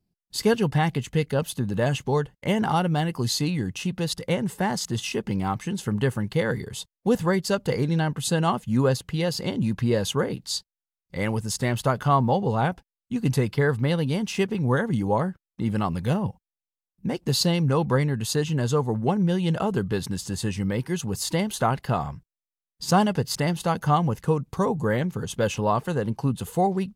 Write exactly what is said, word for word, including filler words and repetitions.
Schedule package pickups through the dashboard and automatically see your cheapest and fastest shipping options from different carriers, with rates up to eighty-nine percent off U S P S and U P S rates. And with the Stamps dot com mobile app, you can take care of mailing and shipping wherever you are, even on the go. Make the same no-brainer decision as over one million other business decision makers with Stamps dot com. Sign up at Stamps dot com with code PROGRAM for a special offer that includes a four-week